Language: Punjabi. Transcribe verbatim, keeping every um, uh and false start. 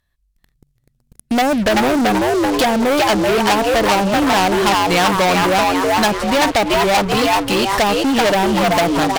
ਮੈਂ ਦਮੋ ਨੂੰ ਕੈਮਰੇ ਅੱਗੇ ਲਾਪਰਵਾਹੀ ਨਾਲ ਹੱਸਦਿਆਂ ਗਾਉਂਦਿਆਂ ਨੱਚਦਿਆਂ ਟੱਪਦਿਆਂ ਦੇਖ ਕੇ ਕਾਫੀ ਹੈਰਾਨ ਹੁੰਦਾ ਸਾਂ।